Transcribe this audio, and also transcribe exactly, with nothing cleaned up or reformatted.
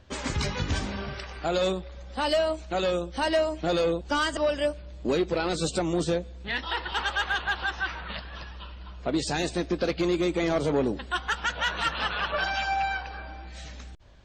Hello hello hello hello hello कहाँ से बोल रहे हो? वही पुराना सिस्टम मुंह से। अभी साइंस ने इतनी तरक्की नहीं की, कहीं और से बोलूं।